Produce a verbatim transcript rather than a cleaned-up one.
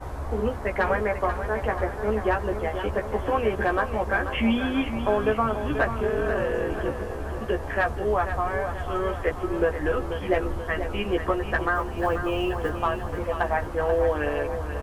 Pour nous, c'était quand même important que la personne garde le cachet. Fait que pour ça, on est vraiment contents. Puis, on l'a vendu parce que euh, y a beaucoup de travaux à faire sur cet immeuble-là. Puis, la municipalité n'est pas nécessairement moyen de faire des réparations euh,